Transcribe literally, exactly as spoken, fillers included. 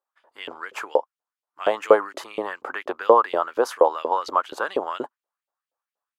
in Ritual. I enjoy routine and predictability on a visceral level as much as anyone.